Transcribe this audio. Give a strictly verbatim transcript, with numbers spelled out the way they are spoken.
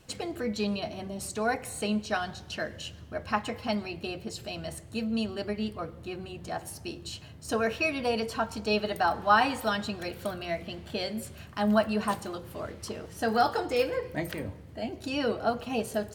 Richmond, Virginia, in the historic Saint John's Church, where Patrick Henry gave his famous "Give me liberty or give me death" speech. So we're here today to talk to David about why he's launching Grateful American Kids and what you have to look forward to. So welcome, David. Thank you. Thank you. Okay, so